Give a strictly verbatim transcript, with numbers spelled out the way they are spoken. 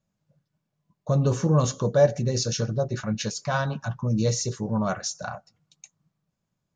Quando furono scoperti dai sacerdoti francescani, alcuni di essi furono arrestati.